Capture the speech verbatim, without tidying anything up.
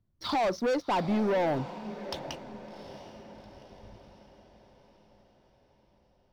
horse wey sabi run.